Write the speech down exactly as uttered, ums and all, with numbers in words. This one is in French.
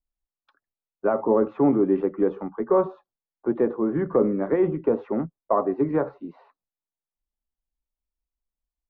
La correction de l'éjaculation précoce peut être vue comme une rééducation par des exercices.